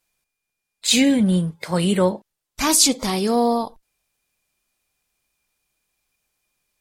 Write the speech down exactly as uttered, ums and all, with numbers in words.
十人十色、多種多様。